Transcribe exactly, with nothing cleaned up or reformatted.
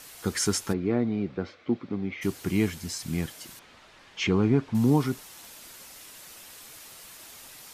как состоянии, доступном еще прежде смерти. Человек может